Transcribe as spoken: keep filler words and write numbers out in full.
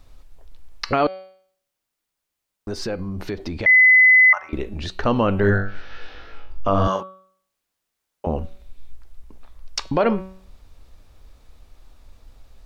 I was the seven fifty cal, eat it and just come under. Um, on. But I'm